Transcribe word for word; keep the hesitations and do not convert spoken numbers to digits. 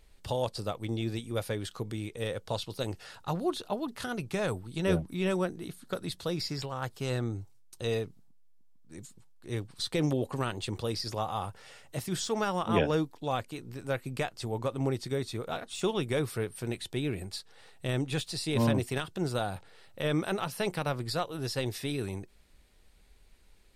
part of that, we knew that U F Os could be a, a possible thing. I would, I would kind of go. You know, yeah. you know, when if you've got these places like um, uh, if, uh, Skinwalker Ranch and places like that, if there was somewhere like that, yeah. local, like it, that I could get to or got the money to go to, I'd surely go for it for an experience, um, just to see if oh. anything happens there. Um, and I think I'd have exactly the same feeling